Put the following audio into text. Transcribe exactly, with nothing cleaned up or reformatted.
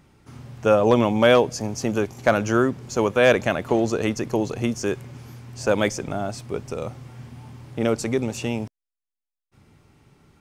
The aluminum melts and seems to kind of droop. So with that, it kind of cools it, heats it, cools it, heats it. So that makes it nice. But, uh, you know, it's a good machine.